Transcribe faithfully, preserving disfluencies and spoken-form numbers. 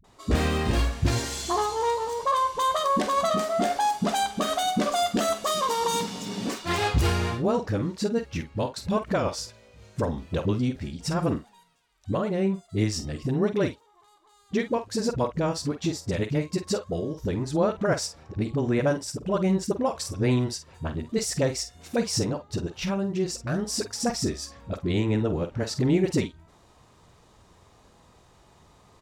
Welcome to the Jukebox Podcast from W P Tavern. My name is Nathan Wrigley. Jukebox is a podcast which is dedicated to all things WordPress, the people, the events, the plugins, the blocks, the themes, and in this case, facing up to the challenges and successes of being in the WordPress community.